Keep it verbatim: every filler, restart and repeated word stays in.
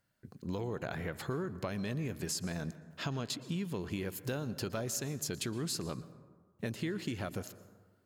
Lord, I have heard by many of this man how much evil he hath done to thy saints at Jerusalem. And here he hath